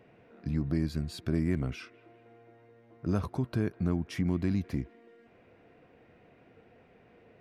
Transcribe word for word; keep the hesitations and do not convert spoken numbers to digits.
ljubezen sprejemaš. Lahko te naučimo deliti.